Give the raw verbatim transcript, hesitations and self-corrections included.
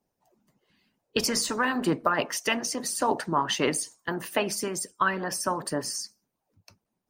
It is surrounded by extensive salt marshes and faces Isla Saltes.